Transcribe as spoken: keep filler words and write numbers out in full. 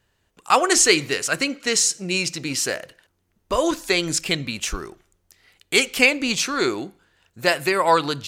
I want to say this. I think this needs to be said. Both things can be true. It can be true that there are leg-